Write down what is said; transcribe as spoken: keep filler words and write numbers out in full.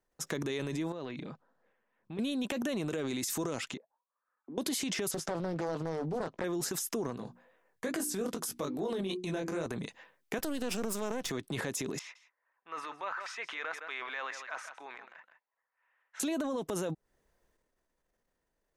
когда я надевал ее. Мне никогда не нравились фуражки. Вот и сейчас основной головной убор отправился в сторону, как и сверток с погонами и наградами, который даже разворачивать не хотелось. На зубах всякий раз появлялась оскомина. Следовало позаботиться.